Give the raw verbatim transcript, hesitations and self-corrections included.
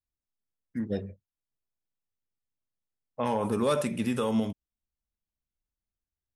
جميل. اه دلوقتي الجديد اه ممكن.